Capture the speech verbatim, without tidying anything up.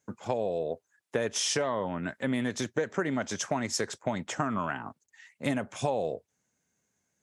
poll that's shown, I mean, it's just pretty much a twenty-six point turnaround in a poll.